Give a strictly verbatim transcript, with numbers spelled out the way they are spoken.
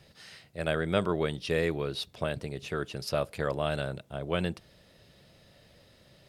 And I remember when Jay was planting a church in South Carolina, and I went into